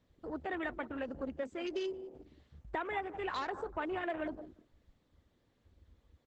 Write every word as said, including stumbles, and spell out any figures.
உத்தரவிடப்பட்டுள்ளது குறித்த செய்தி. தமிழகத்தில் அரசு பணியாளர்களுக்கு